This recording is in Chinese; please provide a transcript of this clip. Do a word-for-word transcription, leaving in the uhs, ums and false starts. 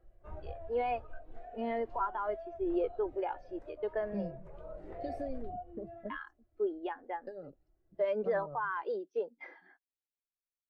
节，因为因为刮到其实也做不了细节，就跟你、嗯、就是打不一样这样子。嗯，对，你只能画意境。